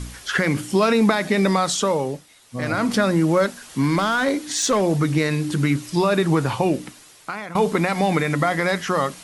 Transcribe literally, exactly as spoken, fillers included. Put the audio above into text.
came flooding back into my soul. Oh. And I'm telling you what, my soul began to be flooded with hope. I had hope in that moment in the back of that truck.